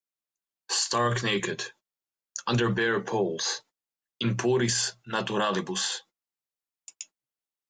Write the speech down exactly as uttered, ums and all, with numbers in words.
Stark naked, under bare poles, in podis naturalibus.